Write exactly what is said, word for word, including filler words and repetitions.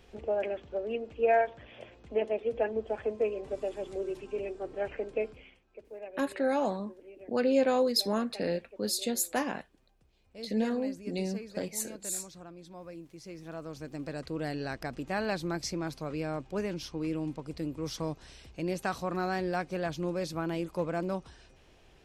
en todas las provincias, necesitan mucha gente y entonces es muy difícil encontrar gente que pueda... After all, what he had always wanted was just that. To know new places. Tenemos ahora mismo veintiséis grados de temperatura en la capital. Las máximas todavía pueden subir un poquito incluso en esta jornada en la que las nubes van a ir cobrando